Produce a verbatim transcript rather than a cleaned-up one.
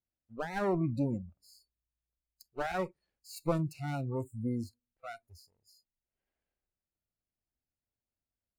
Why are we doing this? Why spend time with these practices?